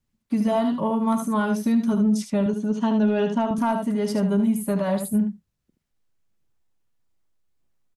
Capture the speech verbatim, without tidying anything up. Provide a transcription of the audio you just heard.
Güzel o masmavi suyun tadını çıkarırsın. Sen de böyle tam tatil yaşadığını hissedersin.